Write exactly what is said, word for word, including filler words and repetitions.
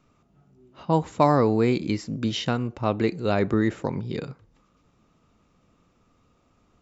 How Far away IS Bishan Public Library from here